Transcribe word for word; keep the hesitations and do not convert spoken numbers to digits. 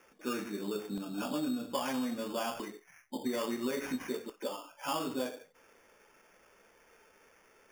Really good listening on that one. And then finally, the lastly, will be our relationship with God. How does that